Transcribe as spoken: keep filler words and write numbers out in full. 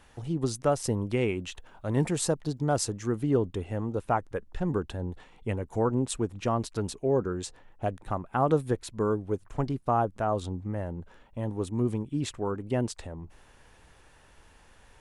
While he was thus engaged, an intercepted message revealed to him the fact that Pemberton, in accordance with Johnston's orders, had come out of Vicksburg with twenty-five thousand men and was moving eastward against him.